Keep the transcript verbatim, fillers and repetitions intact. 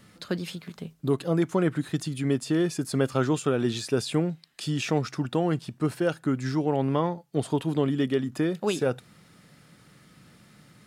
Autre difficulté. Donc un des points les plus critiques du métier, c'est de se mettre à jour sur la législation qui change tout le temps et qui peut faire que du jour au lendemain, on se retrouve dans l'illégalité. Oui. C'est à...